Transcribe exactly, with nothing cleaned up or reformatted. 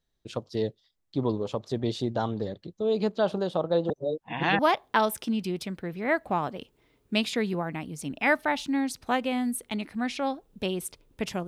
সবচেয়ে কি বলবো সবচেয়ে বেশি দাম দেয় আর কি। তো এই ক্ষেত্রে আসলে সরকারি যে What else can you do to improve your air quality? Make sure you are not using air fresheners, plug-ins, and your commercial-based petroleum